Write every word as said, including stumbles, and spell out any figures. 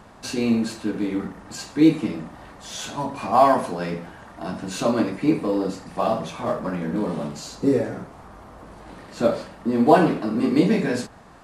seems to be speaking so powerfully uh, to so many people is the Father's Heart, one of your newer ones. Yeah. So, I mean, one, maybe because